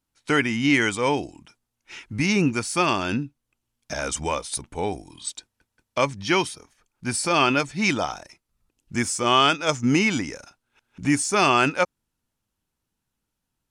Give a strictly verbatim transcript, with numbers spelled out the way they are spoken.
thirty years old, being the son, as was supposed, of Joseph, the son of Heli, the son of Meliah, the son of